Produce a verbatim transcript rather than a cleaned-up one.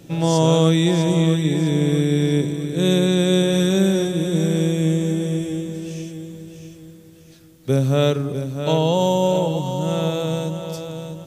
مایه به هر آهت